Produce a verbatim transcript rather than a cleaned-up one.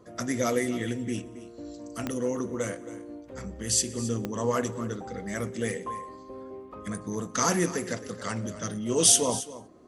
அதிகாலையில் எழும்பி ஆண்டவரோடு கூட நான் பேசிக்கொண்டு உறவாடி கொண்டிருக்கிற நேரத்திலே எனக்கு ஒரு காரியத்தை கர்த்தர் காண்பித்தார். யோசுவா